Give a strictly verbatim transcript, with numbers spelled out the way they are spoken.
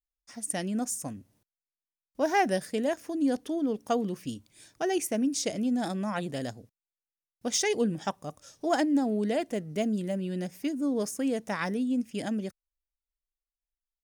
حسن نصا، وهذا خلاف يطول القول فيه وليس من شأننا أن نعرض له. والشيء المحقق هو أن ولاة الدم لم ينفذوا وصية علي في أمر